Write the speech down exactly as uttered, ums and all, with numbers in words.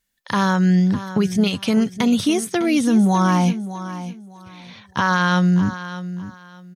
um, um, with Nick. And, and here's the reason why. Um,